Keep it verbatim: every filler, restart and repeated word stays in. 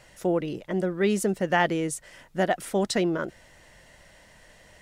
forty. And the reason for that is that at fourteen months,